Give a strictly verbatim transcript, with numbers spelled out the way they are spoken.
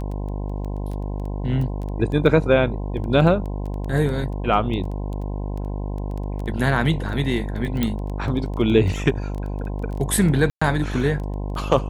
امم الاثنين دكاتره يعني. ابنها ايوه ايوه العميد. ابنها العميد؟ عميد ايه؟ عميد مين؟ عميد الكليه. اقسم بالله ابنها عميد الكليه.